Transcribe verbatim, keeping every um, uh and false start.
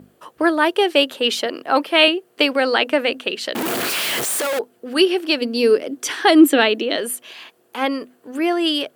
were like a vacation, okay? They were like a vacation. So we have given you tons of ideas. And really,